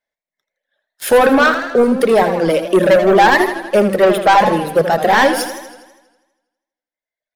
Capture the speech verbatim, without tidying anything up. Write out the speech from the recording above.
Forma un triangle irregular entre els barris de Patraix